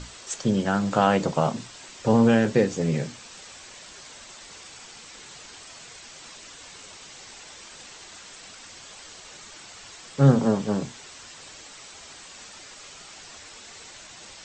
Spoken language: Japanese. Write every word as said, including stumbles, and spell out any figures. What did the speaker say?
月に何回とか、どのぐらいのペースで見る？うんうんうん。